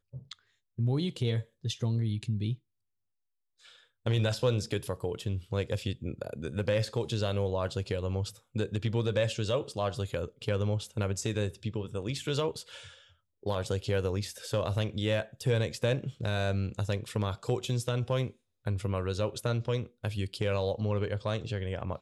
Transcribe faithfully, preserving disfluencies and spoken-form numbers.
The more you care, the stronger you can be. I mean, this one's good for coaching. Like, if you, the best coaches I know largely care the most. The, the people with the best results largely care, care the most. And I would say that the people with the least results largely care the least. So I think, yeah, to an extent, um, I think from a coaching standpoint and from a result standpoint, if you care a lot more about your clients, you're going to get a much